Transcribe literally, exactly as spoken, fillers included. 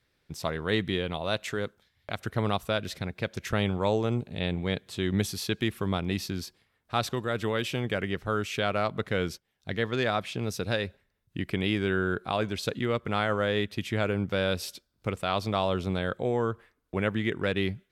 in Saudi Arabia and all that trip. After coming off that, just kind of kept the train rolling and went to Mississippi for my niece's high school graduation. Got to give her a shout out because I gave her the option. I said, hey, you can either, I'll either set you up an I R A, teach you how to invest, put a thousand dollars in there, or whenever you get ready,